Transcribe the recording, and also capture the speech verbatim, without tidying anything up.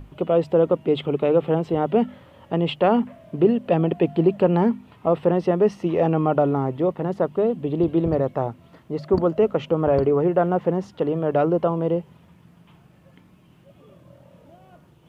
आपके पास इस तरह का पेज खुल जाएगा फ्रेंड्स। यहाँ पे इंस्टा बिल पेमेंट पे क्लिक करना है और फ्रेंड्स यहाँ पे सी ए नंबर डालना है जो फ्रेंड्स आपके बिजली बिल में रहता है, जिसको बोलते हैं कस्टमर आईडी, वही डालना फ्रेंड्स। चलिए मैं डाल देता हूँ मेरे।